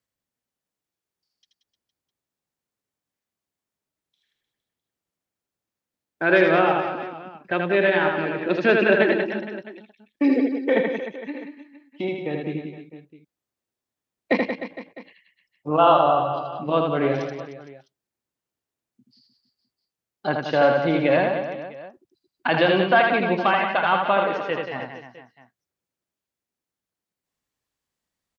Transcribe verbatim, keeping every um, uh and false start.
अरे वाह! कब दे रहे हैं आप मुझे? कब से दे रहे हैं? ठीक है, ठीक है। वाह, वाह! बहुत बढ़िया। अच्छा, ठीक है। अजंता की गुफाएँ कहाँ पर स्थित हैं?